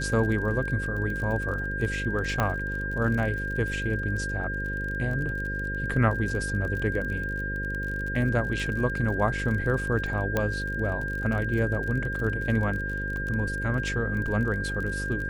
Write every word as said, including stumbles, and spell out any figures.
So we were looking for a revolver if she were shot, or a knife if she had been stabbed, and he could not resist another dig at me. And that we should look in a washroom here for a towel was, well, an idea that wouldn't occur to anyone but the most amateur and blundering sort of sleuth.